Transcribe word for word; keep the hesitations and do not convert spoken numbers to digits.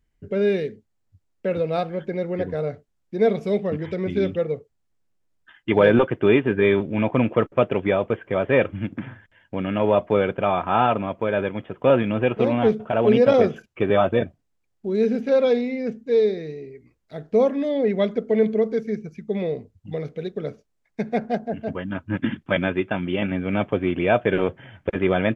puede perdonar, no tener buena Sí. cara. Tiene razón, Juan, yo también estoy de Sí. acuerdo. Igual es lo que tú dices, de uno con un cuerpo atrofiado, pues, ¿qué va a hacer? Uno no va a poder trabajar, no va a poder hacer muchas cosas, y uno ser solo No, una pues cara bonita, pues, pudieras, ¿qué se va a hacer? pudiese ser ahí este actor, ¿no? Igual te ponen prótesis, así como, como en las películas. Bueno, bueno, sí también es una posibilidad, pero pues igualmente